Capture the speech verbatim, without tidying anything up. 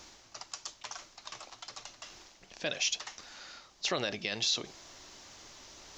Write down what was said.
Finished. Let's run that again just so we